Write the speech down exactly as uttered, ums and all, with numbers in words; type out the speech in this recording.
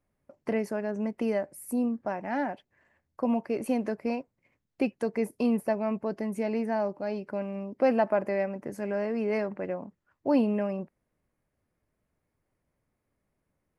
tres horas metida sin parar. Como que siento que TikTok es Instagram potencializado ahí con, pues la parte obviamente solo de video, pero, uy, no,